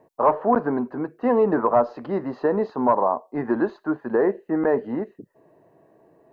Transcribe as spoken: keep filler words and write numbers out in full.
ɣef wudem n tmetti i nebɣa seg yidisan-is merra, idles, tutlayt, timagit